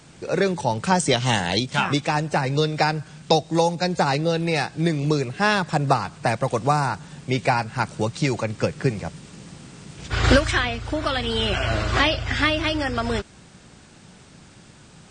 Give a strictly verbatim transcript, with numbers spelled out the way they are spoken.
เรื่องของค่าเสียหายมีการจ่ายเงินกันตกลงกันจ่ายเงินเนี่ย หนึ่งหมื่นห้าพัน บาทแต่ปรากฏว่ามีการหักหัวคิวกันเกิดขึ้นครับลูกชายคู่กรณีให้ให้ให้เงินมาหมื่น